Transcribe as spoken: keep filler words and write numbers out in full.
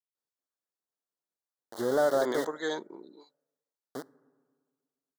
Yo la verdad que... porque